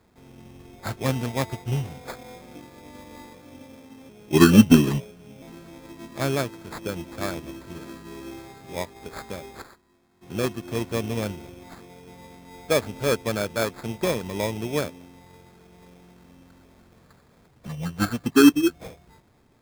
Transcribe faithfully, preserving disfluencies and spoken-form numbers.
I wonder what it means. What are you doing? I like to spend time up here. Walk the steps. Meditate on the onions. Doesn't hurt when I bag some game along the way. Can we visit the baby?